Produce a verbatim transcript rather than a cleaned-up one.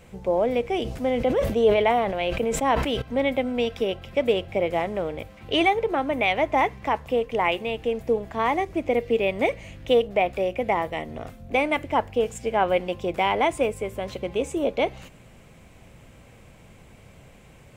Ball එක ඉක්මනටම දිය වෙලා යනවා. ඒක නිසා අපි ඉක්මනටම මේ කේක් එක බේක් කරගන්න ඕනේ. ඊළඟට මම නැවතත් කප් කේක් ලයිනර් එකෙන් තුන් කාලක් විතර පිරෙන්න කේක් බැටර් එක දාගන්නවා. දැන් අපි කප් කේක්ස් ටික oven එකේ දාලා සෙල්සියස් අංශක දෙසීයට